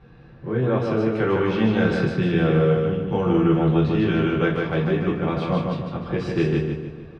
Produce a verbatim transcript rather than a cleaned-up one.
Oui, alors c'est vrai qu'à l'origine, c'était euh, uniquement le, le vendredi, le Black Friday, l'opération. Après, c'est